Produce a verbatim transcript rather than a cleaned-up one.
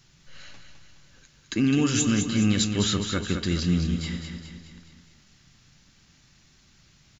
Ты не можешь найти мне способ, как это изменить?